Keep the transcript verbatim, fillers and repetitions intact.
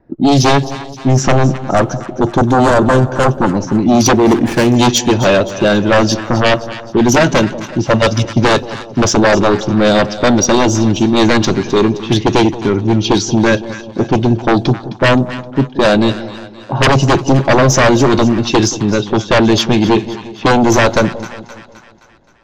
iyice insanın artık oturduğu yerden kalkmamasını, iyice böyle üşengeç bir hayat, yani birazcık daha böyle zaten insanlar gitgide masalarda oturmaya, artık ben mesela yazılımcıyım, evden çalışıyorum, şirkete gidiyorum, gün içerisinde oturduğum koltuktan tut yani hareket ettiğim alan sadece odanın içerisinde, sosyalleşme gibi şeyinde zaten